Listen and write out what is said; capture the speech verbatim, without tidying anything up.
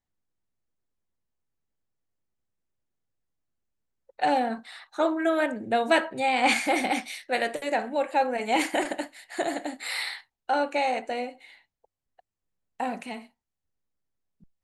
Ờ, không luôn, đấu vật nha. Vậy là tôi thắng một không rồi nhá. Ô kê, tôi ô kê.